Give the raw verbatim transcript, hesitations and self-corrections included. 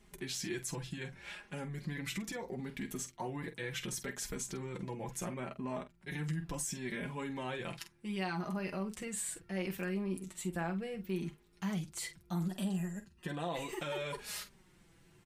ist sie jetzt auch hier äh, mit mir im Studio und wir tun das allererste Specs Festival nochmal zusammen la Revue passieren. Hoi Maja. Ja, hoi Otis. Hey, ich freue mich, dass ich da bin bei Eight on Air. Genau. Äh,